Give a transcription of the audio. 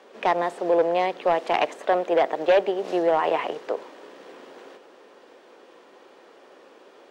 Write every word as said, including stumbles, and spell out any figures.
karena sebelumnya cuaca ekstrem tidak terjadi di wilayah itu.